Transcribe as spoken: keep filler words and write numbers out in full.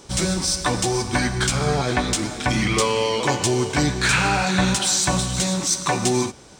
कबो देखाई कबो देखाई सस्पेंस कबो